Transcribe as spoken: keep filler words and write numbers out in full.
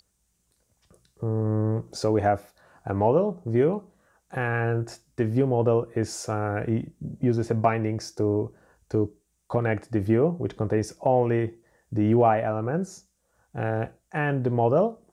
Um, so we have a model view, and the view model is uh, uses a bindings to to connect the view, which contains only the U I elements, uh, and the model